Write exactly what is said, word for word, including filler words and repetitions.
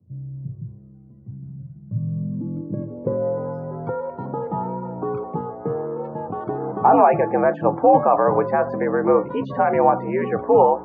Unlike a conventional pool cover, which has to be removed each time you want to use your pool,